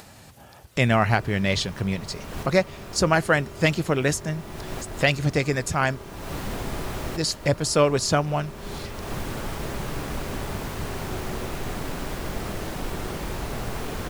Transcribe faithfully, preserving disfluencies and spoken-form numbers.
in our Happier Nation community. Okay, so my friend, thank you for listening. Thank you for taking the time this episode with someone.